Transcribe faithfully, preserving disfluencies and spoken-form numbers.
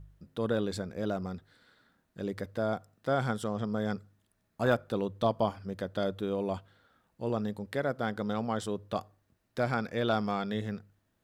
todellisen elämän. Eli tämähän se on se meidän ajattelutapa, mikä täytyy olla, olla niin kuin kerätäänkö me omaisuutta tähän elämään, niihin